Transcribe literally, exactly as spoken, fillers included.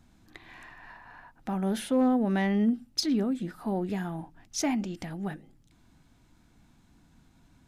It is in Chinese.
保罗说，我们自由以后要站立得稳。